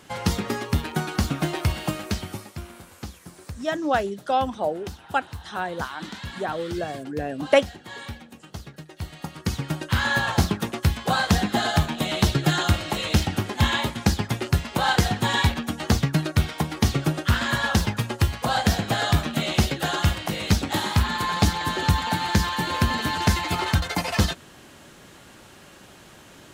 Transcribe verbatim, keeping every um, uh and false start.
因為剛好不太冷，又涼涼的。